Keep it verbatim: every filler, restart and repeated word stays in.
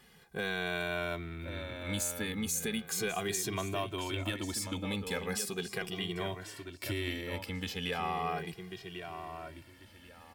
ehm, eh, Mister, Mister X Mister, avesse mandato Mister X inviato questi documenti al resto del Carlino, che, che invece li ha, che invece li ha